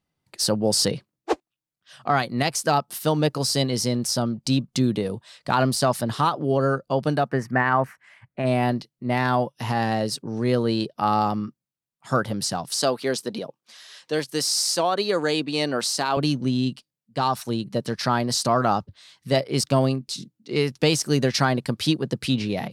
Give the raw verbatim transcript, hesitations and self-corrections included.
So we'll see. All right, next up, Phil Mickelson is in some deep doo-doo. Got himself in hot water, opened up his mouth, and now has really um, hurt himself. So here's the deal. There's this Saudi Arabian or Saudi league, golf league that they're trying to start up that is going to, it's basically they're trying to compete with the P G A.